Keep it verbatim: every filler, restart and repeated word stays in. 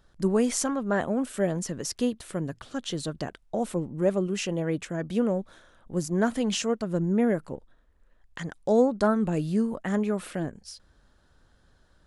The way some of my own friends have escaped from the clutches of that awful revolutionary tribunal was nothing short of a miracle, and all done by you and your friends.